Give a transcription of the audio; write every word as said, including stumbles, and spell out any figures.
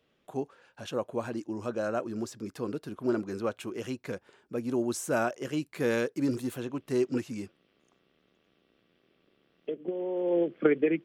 ko hashobora kuba hari uruhagarara uyu munsi mu gitondo. Turi kumwe na mugenzi wacu Eric bagira ubusa. Eric, ibintu byifashe gute muri iki gihe? Ego Frederic,